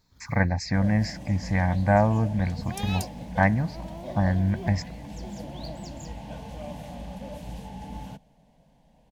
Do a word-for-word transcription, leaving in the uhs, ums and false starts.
relaciones que se han dado en los últimos años han